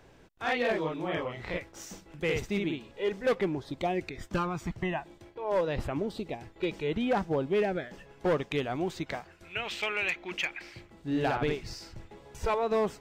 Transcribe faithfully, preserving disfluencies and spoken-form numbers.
Hay algo nuevo en Hex, Best T V, el bloque musical que estabas esperando. Toda esa música que querías volver a ver, porque la música no solo la escuchás, la ves. Sábados